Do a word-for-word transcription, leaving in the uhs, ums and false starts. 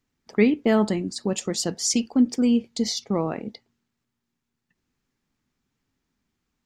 Three buildings which were subsequently destroyed.